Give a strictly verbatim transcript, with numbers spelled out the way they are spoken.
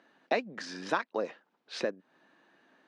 "Exactly," said